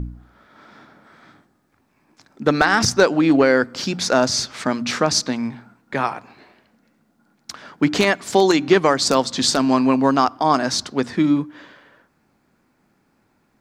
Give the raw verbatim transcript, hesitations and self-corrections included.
The mask that we wear keeps us from trusting God. We can't fully give ourselves to someone when we're not honest with who